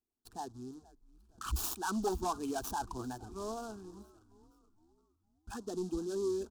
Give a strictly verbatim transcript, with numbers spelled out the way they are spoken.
کردیم من بزاقیات سر کار ندارم. بعد در این دنیای